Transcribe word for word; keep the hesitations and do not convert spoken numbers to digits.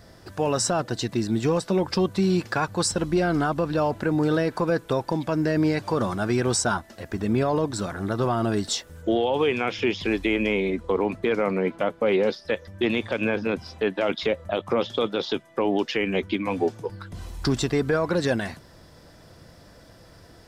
Pola sata ćete između ostalog čuti kako Srbija nabavlja opremu i lekove tokom pandemije koronavirusa. Epidemiolog Zoran Radovanović. U ovoj našoj sredini korumpiranoj kakva jeste, vi nikad ne znate da li će kroz to da se provuče i neki mangupluk. Čućete i Beograđane